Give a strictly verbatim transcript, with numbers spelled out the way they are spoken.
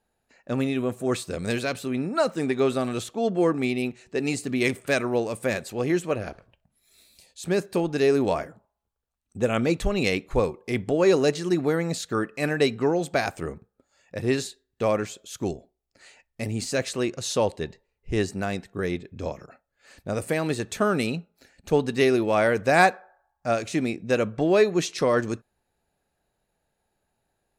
and we need to enforce them. And there's absolutely nothing that goes on at a school board meeting that needs to be a federal offense. Well, here's what happened. Smith told the Daily Wire that on May twenty-eighth, quote, a boy allegedly wearing a skirt entered a girl's bathroom at his daughter's school, and he sexually assaulted his ninth grade daughter. Now, the family's attorney told the Daily Wire that, uh, excuse me, that a boy was charged with